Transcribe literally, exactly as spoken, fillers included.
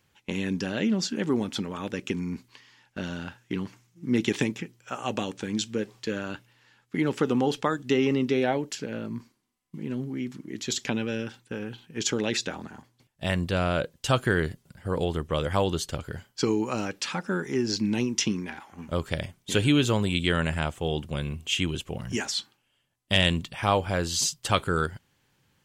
And, uh, you know, so every once in a while that can, uh, you know, make you think about things. But, uh, you know, for the most part, day in and day out, um, you know, we it's just kind of a, a it's her lifestyle now. And uh, Tucker, her older brother, how old is Tucker? So uh, Tucker is nineteen now. Okay. Yeah. So he was only a year and a half old when she was born. Yes. And how has Tucker